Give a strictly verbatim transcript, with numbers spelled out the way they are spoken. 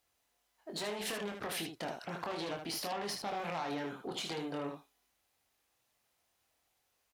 Jennifer ne approfitta, raccoglie la pistola e spara a Ryan, uccidendolo.